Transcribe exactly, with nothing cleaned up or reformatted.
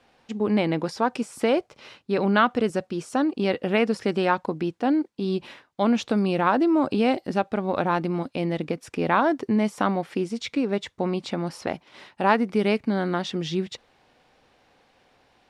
Ne, nego svaki set je unaprijed zapisan jer redoslijed je jako bitan i ono što mi radimo je zapravo radimo energetski rad, ne samo fizički, već pomičemo sve. Radi direktno na našem živčanu